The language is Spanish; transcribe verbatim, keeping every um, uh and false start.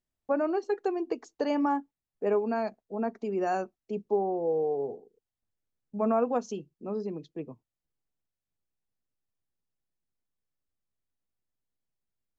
bueno, no exactamente extrema, pero una, una actividad tipo, bueno, algo así, no sé si me explico.